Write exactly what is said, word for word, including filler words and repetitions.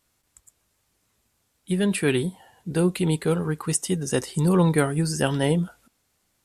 Eventually, Dow Chemical requested that he no longer use their name.